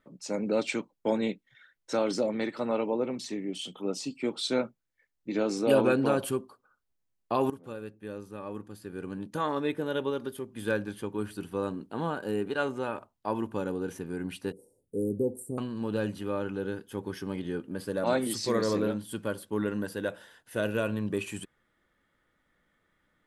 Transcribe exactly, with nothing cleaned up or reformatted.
Sen daha çok pony tarzı Amerikan arabaları mı seviyorsun, klasik, yoksa biraz daha Ya ben daha Avrupa? çok Avrupa, evet, biraz daha Avrupa seviyorum. Hani tamam, Amerikan arabaları da çok güzeldir, çok hoştur falan ama e, biraz daha Avrupa arabaları seviyorum işte. E, doksan model civarları çok hoşuma gidiyor. Mesela Hangisi spor arabaların, mesela? süper sporların, mesela Ferrari'nin beş yüz